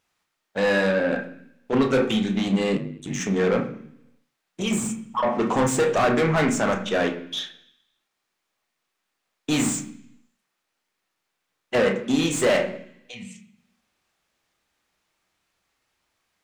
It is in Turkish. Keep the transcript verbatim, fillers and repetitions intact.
Ee, bunu da bildiğini düşünüyorum. İz adlı konsept albüm hangi sanatçıya aittir? İz. Evet, İze. İz.